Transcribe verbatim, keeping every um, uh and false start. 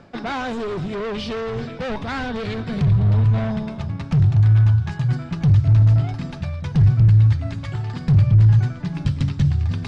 báyìí fi ó ṣe kó kárí mi fún mọ́.